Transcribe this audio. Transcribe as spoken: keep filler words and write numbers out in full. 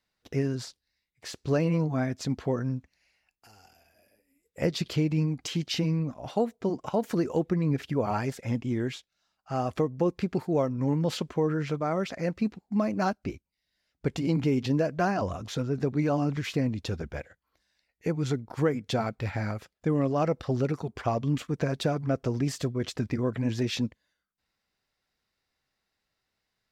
is explaining why it's important, uh, educating, teaching, hopefully, hopefully opening a few eyes and ears uh, for both people who are normal supporters of ours and people who might not be, but to engage in that dialogue so that, that we all understand each other better. It was a great job to have. There were a lot of political problems with that job, not the least of which that the organization